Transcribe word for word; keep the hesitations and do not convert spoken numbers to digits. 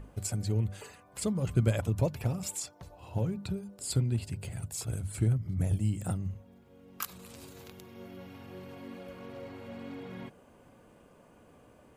Rezension, zum Beispiel bei Apple Podcasts. Heute zünde ich die Kerze für Melli an.